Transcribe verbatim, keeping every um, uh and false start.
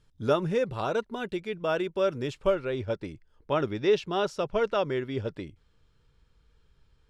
લમ્હે ભારતમાં ટિકીટ બારી પર નિષ્ફળ રહી હતી, પણ વિદેશમાં સફળતા મેળવી હતી.